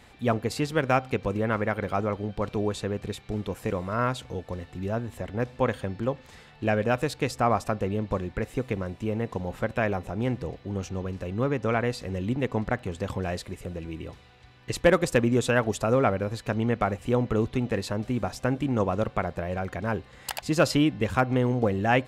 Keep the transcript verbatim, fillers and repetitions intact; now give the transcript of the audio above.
y aunque sí es verdad que podrían haber agregado algún puerto U S B tres punto cero más o conectividad de Ethernet, por ejemplo, la verdad es que está bastante bien por el precio que mantiene como oferta de lanzamiento, unos noventa y nueve dólares en el link de compra que os dejo en la descripción del vídeo. Espero que este vídeo os haya gustado, la verdad es que a mí me parecía un producto interesante y bastante innovador para traer al canal. Si es así, dejadme un buen like